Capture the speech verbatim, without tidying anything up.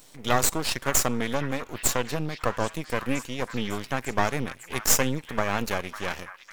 Glasgow शिखर सम्मेलन में उत्सर्जन में कटौती करने की अपनी योजना के बारे में एक संयुक्त बयान जारी किया है।